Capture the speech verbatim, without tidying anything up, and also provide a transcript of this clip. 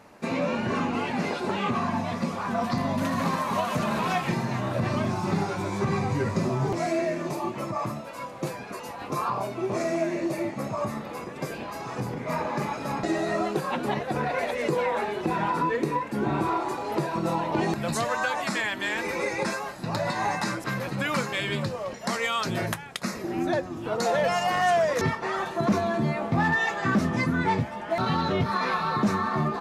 The rubber ducky man, man. Let's do it, baby. Party on, dude. Sit. Hey.